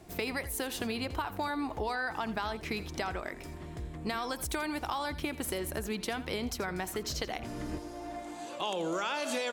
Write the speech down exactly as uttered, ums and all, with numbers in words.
favorite social media platform, or on valley creek dot org. Now let's join with all our campuses as we jump into our message today. All right.